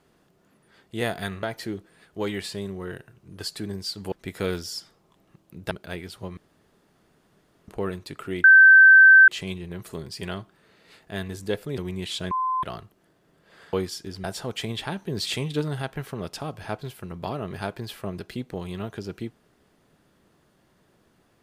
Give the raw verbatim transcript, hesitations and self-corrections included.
Yeah, and back to what you're saying, where the students vote, because that, like, is what important to create change and influence, you know. And it's definitely that we need to shine on. Voice is that's how change happens. Change doesn't happen from the top; it happens from the bottom. It happens from the people, you know, because the people